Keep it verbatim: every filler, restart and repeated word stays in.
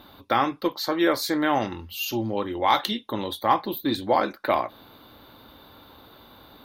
Tanto Xavier Simeon su Moriwaki con lo status di wild card.